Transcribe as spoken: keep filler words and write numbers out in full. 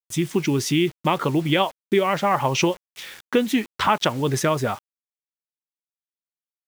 及副主席马可·卢比奥六月二十二号说，根据他掌握的消息啊，